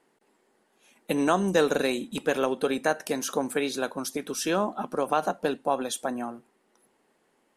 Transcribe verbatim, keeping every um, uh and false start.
En nom del Rei i per l'autoritat que ens conferix la Constitució aprovada pel poble espanyol.